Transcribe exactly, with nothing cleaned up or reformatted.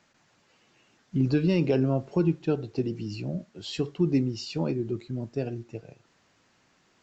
Il devient également producteur de télévision, surtout d'émissions et de documentaires littéraires.